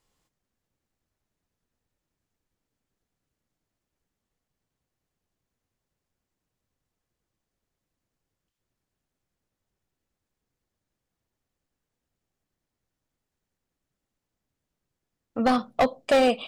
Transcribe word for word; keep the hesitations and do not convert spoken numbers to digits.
Vâng, ok.